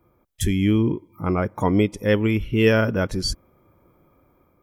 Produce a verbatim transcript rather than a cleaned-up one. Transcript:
to you, and I commit every hair that is